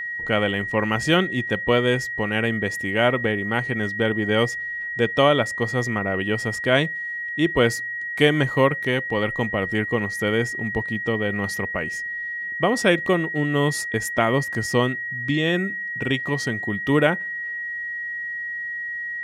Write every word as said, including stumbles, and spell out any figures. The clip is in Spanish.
de la información y te puedes poner a investigar, ver imágenes, ver videos de todas las cosas maravillosas que hay. Y pues, qué mejor que poder compartir con ustedes un poquito de nuestro país. Vamos a ir con unos estados que son bien ricos en cultura.